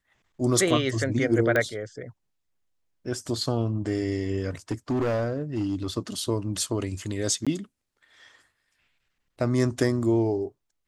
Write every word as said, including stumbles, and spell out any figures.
unos Sí, se cuantos entiende para libros. qué, sí. Estos son de arquitectura y los otros son sobre ingeniería civil. También tengo